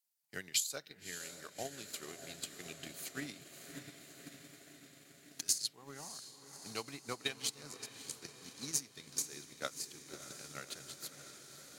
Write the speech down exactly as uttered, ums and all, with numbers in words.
You're in your second hearing, you're only through it, means you're going to do three. This is where we are. And nobody nobody understands this. The, the easy thing to say is we got stupid and our attention span.